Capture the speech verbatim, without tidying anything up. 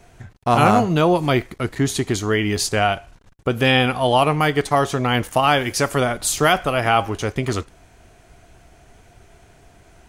Uh-huh. I don't know what my acoustic is radiused at, but then a lot of my guitars are nine five, except for that Strat that I have, which I think is a